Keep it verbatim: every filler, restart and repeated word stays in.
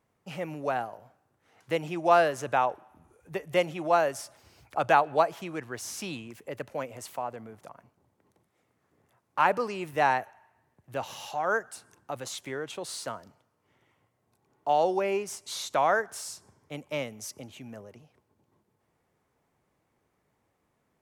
him well than he was about th- than he was about what he would receive at the point his father moved on. I believe that the heart of a spiritual son always starts and ends in humility.